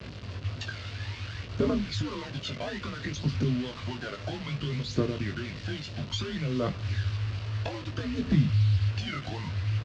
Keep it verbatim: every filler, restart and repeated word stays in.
Tämän suoralähetyksen aikana keskustelua voi käydä kommentoimassa Radio Dayn Facebook-seinällä. Aloitetaan heti kirkon